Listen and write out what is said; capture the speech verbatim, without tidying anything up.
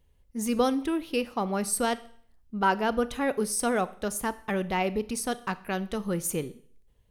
জীৱনটোৰ শেষ সময়ছোৱাত বাগাবথাৰ উচ্চ ৰক্তচাপ আৰু ডায়েবেটিছত আক্ৰান্ত হৈছিল।